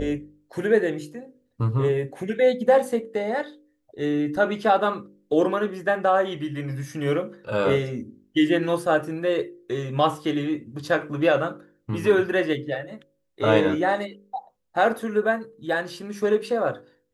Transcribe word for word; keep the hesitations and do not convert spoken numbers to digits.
e, kulübe demiştin. Hı hı. E, kulübeye gidersek de eğer e, tabii ki adam ormanı bizden daha iyi bildiğini düşünüyorum. Evet. E, gecenin o saatinde e, maskeli, bıçaklı bir adam Hı bizi hı. öldürecek yani. E, Aynen. Yani her türlü ben yani şimdi şöyle bir şey var.